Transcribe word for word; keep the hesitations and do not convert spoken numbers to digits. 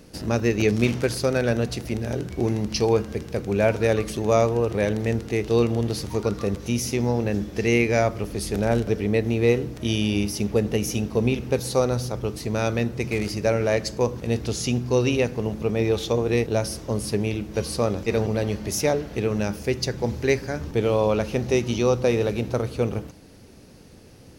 Más de diez mil personas en la noche final, un show espectacular de Alex Ubago, realmente todo el mundo se fue contentísimo, una entrega profesional de primer nivel y cincuenta y cinco mil personas aproximadamente que visitaron la Expo en estos cinco días con un promedio sobre las once mil personas. Era un año especial, era una fecha compleja, pero la gente de Quillota y de la Quinta Región